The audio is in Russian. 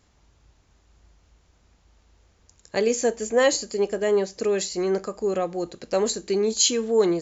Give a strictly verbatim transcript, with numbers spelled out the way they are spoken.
алиса а ты знаешь что ты никогда не устроишься ни на какую работу потому что ты ничего не